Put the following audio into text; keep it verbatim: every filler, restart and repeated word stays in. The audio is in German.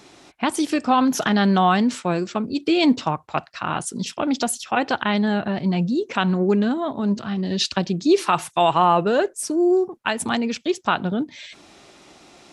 Herzlich willkommen zu einer neuen Folge vom Ideentalk-Podcast. Und ich freue mich, dass ich heute eine äh, Energiekanone und eine Strategiefachfrau habe zu, als meine Gesprächspartnerin.